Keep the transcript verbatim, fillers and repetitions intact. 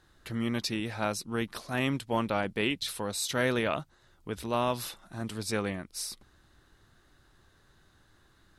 community has reclaimed Bondi Beach for Australia with love and resilience.